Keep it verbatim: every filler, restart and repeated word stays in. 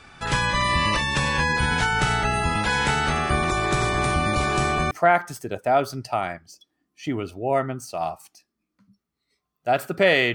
Practiced it a thousand times. She was warm and soft. That's the page.